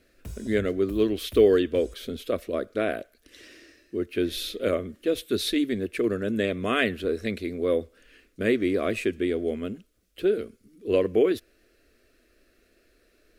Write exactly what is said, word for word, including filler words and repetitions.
you know, with little storybooks and stuff like that, which is um, just deceiving the children in their minds. They're thinking, well, maybe I should be a woman too. A lot of boys.